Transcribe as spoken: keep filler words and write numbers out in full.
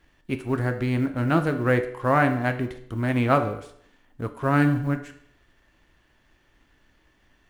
It would have been another great crime added to many others, a crime which